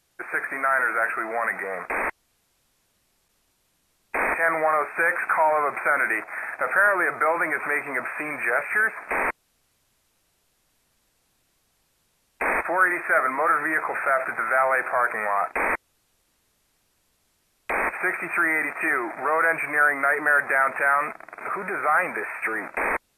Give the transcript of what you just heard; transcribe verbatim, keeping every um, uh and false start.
The sixty-niners actually won a game. ten one oh six, call of obscenity. Apparently a building is making obscene gestures. four eighty-seven, motor vehicle theft at the valet parking lot. sixty-three eighty-two, road engineering nightmare downtown. Who designed this street?